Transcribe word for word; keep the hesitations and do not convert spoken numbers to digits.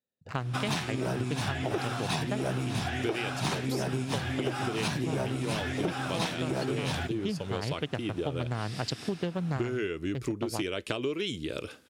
ทางแก้ไขเป็นทางออกจากบทได้ที่หายไปจากสังคมมานานอาจจะพูดได้ว่านาน Behöver ju producera kalorier